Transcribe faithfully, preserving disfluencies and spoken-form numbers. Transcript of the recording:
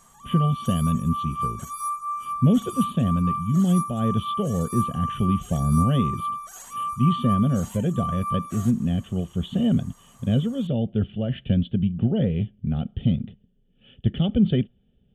Optional salmon and seafood. Most of the salmon that you might buy at a store is actually farm-raised. These salmon are fed a diet that isn't natural for salmon, and as a result, their flesh tends to be gray, not pink. To compensate